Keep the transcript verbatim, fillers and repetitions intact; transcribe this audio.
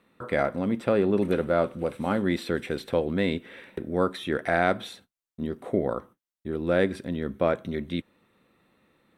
workout. And let me tell you a little bit about what my research has told me. It works your abs and your core, your legs and your butt and your deep